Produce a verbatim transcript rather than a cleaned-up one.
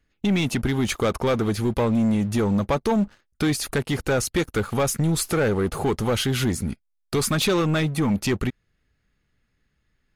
Имейте привычку откладывать выполнение дел на потом, то есть в каких-то аспектах вас не устраивает ход вашей жизни, то сначала найдем те причины,